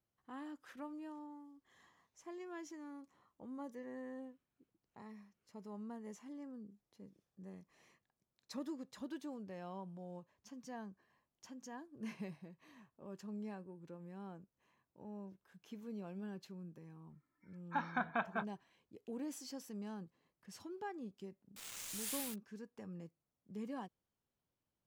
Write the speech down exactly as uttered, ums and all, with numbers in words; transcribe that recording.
아, 그럼요. 살림하시는 엄마들, 아, 저도 엄마네 살림은, 제, 네. 저도, 그- 저도 좋은데요. 뭐, 찬장, 찬장? 네. 어, 정리하고 그러면, 어, 그 기분이 얼마나 좋은데요. 음, 더구나, 오래 쓰셨으면 그 선반이 이렇게 무거운 그릇 때문에 내려앉,